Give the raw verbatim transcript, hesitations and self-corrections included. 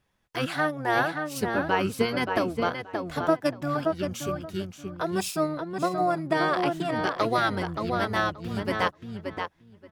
ꯑꯩꯍꯥꯛꯅ ꯁꯨꯄꯔꯚꯥꯏꯖꯔꯅ ꯇꯧꯕ ꯊꯕꯛ ꯑꯗꯨ ꯌꯦꯡꯁꯤꯟꯈꯤ ꯑꯃꯁꯨꯡ ꯃꯉꯣꯟꯗ ꯑꯍꯦꯟꯕ ꯑꯋꯥꯃꯟꯒꯤ ꯃꯅꯥ ꯄꯤꯕꯗ